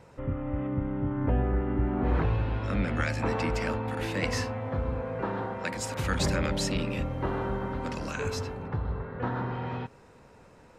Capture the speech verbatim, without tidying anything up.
I'm memorizing the detail of her face. Like it's the first time I'm seeing it, or the last.